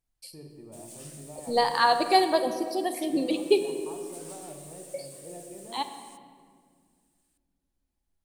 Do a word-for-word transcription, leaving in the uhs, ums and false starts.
خسرت بقى، فانت بقى لا يعني على فكره انا ما بغشكش، انا خمي. دلوقتي حاسه بقى شويه اسئله كده.